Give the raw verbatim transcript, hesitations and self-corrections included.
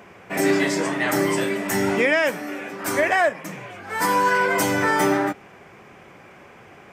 Kieran! Kieran!